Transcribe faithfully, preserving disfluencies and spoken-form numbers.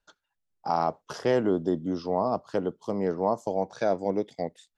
Après le début juin, après le premier juin, il faut rentrer avant le trente.